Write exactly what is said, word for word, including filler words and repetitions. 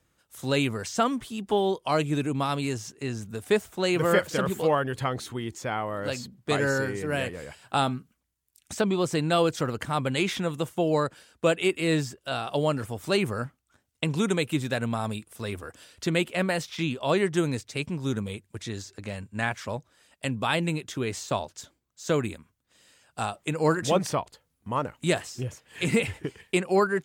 flavor. Some people argue that umami is is the fifth flavor. The fifth, there are four on your tongue: sweet, sour, like bitters, right? Yeah, yeah, yeah. Um, some people say no, it's sort of a combination of the four, but it is uh, a wonderful flavor. And glutamate gives you that umami flavor. To make M S G, all you're doing is taking glutamate, which is, again, natural, and binding it to a salt, sodium. Uh, in order to One salt, mono. Yes. Yes. in, in order